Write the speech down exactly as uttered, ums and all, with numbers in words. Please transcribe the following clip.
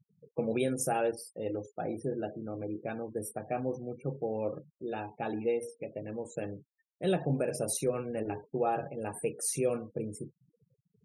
como bien sabes, eh, los países latinoamericanos destacamos mucho por la calidez que tenemos en, en la conversación, en el actuar, en la afección principal.